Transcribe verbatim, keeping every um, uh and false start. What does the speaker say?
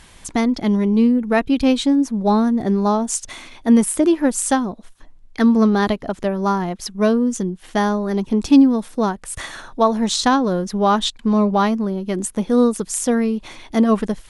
spent and renewed, reputations won and lost, and the city herself, emblematic of their lives, rose and fell in a continual flux, while her shallows washed more widely against the hills of Surrey and over the